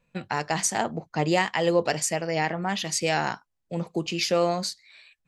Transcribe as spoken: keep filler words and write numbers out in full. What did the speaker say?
a casa, buscaría algo para hacer de arma, ya sea unos cuchillos,